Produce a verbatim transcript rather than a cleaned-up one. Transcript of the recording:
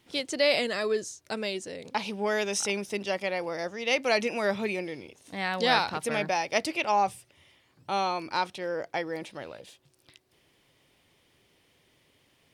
jacket today, and I was amazing. I wear the same thin jacket I wear every day, but I didn't wear a hoodie underneath. Yeah, I wear yeah. a puffer. It's in my bag. I took it off um, after I ran for my life.